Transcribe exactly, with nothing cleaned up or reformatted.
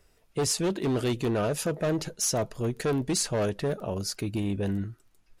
Es wird im Regionalverband Saarbrücken bis heute ausgegeben.